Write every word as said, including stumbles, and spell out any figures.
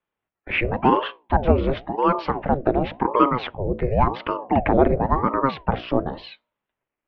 Així mateix, tots els estudiants s'enfronten als problemes quotidians que implica l'arribada de noves persones.